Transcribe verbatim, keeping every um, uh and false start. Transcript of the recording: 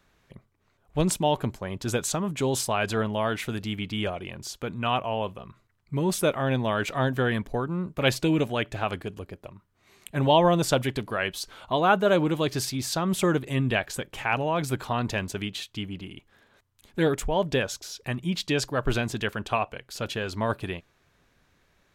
One small complaint is that some of Joel's slides are enlarged for the D V D audience, but not all of them. Most that aren't enlarged aren't very important, but I still would have liked to have a good look at them. And while we're on the subject of gripes, I'll add that I would have liked to see some sort of index that catalogs the contents of each D V D. There are twelve discs, and each disc represents a different topic, such as marketing,